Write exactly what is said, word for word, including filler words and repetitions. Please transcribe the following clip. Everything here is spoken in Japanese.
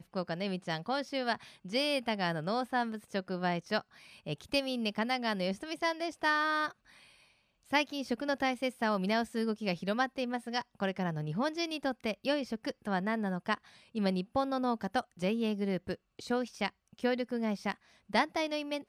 福岡のえみちゃん、今週は ジェイエー 田川の農産物直売所、え来てみんね神奈川の吉富さんでした。最近食の大切さを見直す動きが広まっていますが、これからの日本人にとって良い食とは何なのか、今日本の農家と ジェイエー グループ、消費者、協力会社、団体の